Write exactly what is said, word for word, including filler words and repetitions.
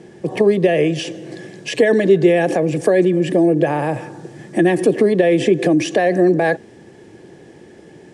Three days, scared me to death. I was afraid he was going to die. And after three days, he'd come staggering back.